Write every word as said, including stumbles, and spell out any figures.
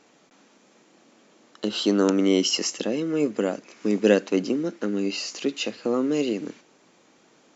афина у меня есть сестра и мой брат мой брат вадима а мою сестру чехова марина